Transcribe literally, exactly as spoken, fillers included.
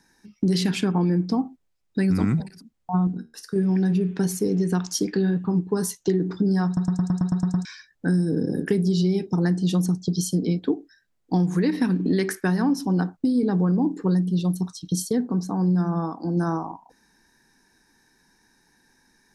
des chercheurs en même temps. Par exemple, Mhm. parce qu'on a vu passer des articles comme quoi c'était le premier euh, rédigé par l'intelligence artificielle et tout. On voulait faire l'expérience, on a payé l'abonnement pour l'intelligence artificielle, comme ça on a, on a